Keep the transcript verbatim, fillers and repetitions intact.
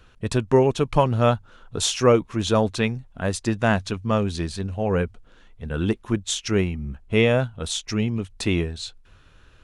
It had brought upon her a stroke resulting, as did that of Moses in Horeb, in a liquid stream, here a stream of tears.